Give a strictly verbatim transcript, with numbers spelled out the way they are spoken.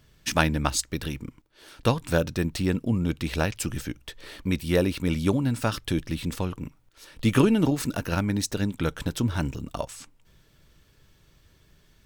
Schweinemast betrieben. Dort werde den Tieren unnötig Leid zugefügt, mit jährlich millionenfach tödlichen Folgen. Die Grünen rufen Agrarministerin Glöckner zum Handeln auf.